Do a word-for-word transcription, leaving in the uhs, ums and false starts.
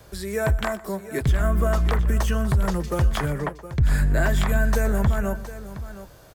زیاد نکن یه چند وقت پیچون زن و بچه رو نشکن دل منو